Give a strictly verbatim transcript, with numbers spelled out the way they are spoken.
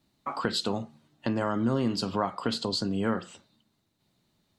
Rock crystal, and there are millions of rock crystals in the earth.